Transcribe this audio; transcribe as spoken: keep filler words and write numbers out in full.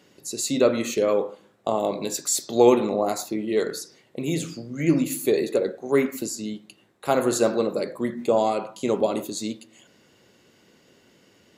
It's a C W show, um, and it's exploded in the last few years. And he's really fit. He's got a great physique, kind of resemblant of that Greek god Kino body physique.